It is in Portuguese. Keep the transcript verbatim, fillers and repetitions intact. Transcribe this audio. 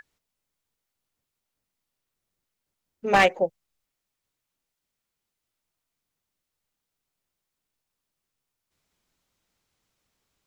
Michael.